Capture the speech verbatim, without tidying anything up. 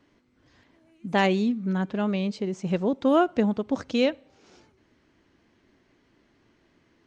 Daí, naturalmente, ele se revoltou, perguntou por quê.